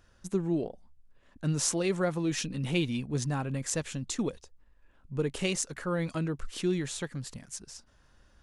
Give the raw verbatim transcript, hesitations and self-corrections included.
the rule, and the slave revolution in Haiti was not an exception to it, but a case occurring under peculiar circumstances.